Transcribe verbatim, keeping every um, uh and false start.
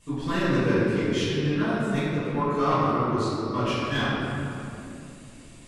who planned the dedication, did not think the poor commoner was much account.